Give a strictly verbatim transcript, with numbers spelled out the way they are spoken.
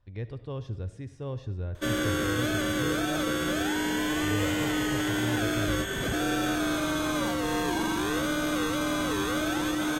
גט אותו, שזה הסיסו, שזה הטיסו.